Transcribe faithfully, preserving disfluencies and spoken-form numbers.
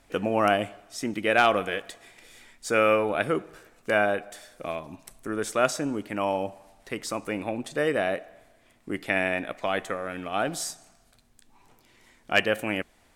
the more I seem to get out of it. So I hope that um, through this lesson, we can all take something home today that we can apply to our own lives. I definitely